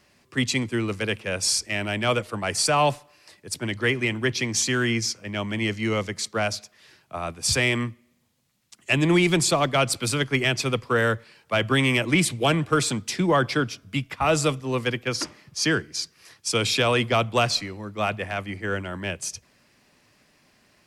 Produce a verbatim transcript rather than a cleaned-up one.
preaching through Leviticus. And I know that for myself, it's been a greatly enriching series. I know many of you have expressed uh, the same. And then we even saw God specifically answer the prayer by bringing at least one person to our church because of the Leviticus series. So Shelley, God bless you. We're glad to have you here in our midst.